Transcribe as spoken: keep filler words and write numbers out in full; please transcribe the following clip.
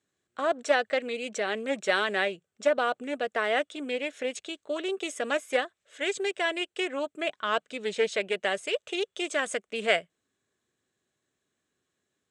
अब जाकर मेरी जान में जान आई जब आपने बताया कि मेरे फ्रिज की कूलिंग की समस्या फ्रिज मैकेनिक के रूप में आपकी विशेषज्ञता से ठीक की जा सकती है।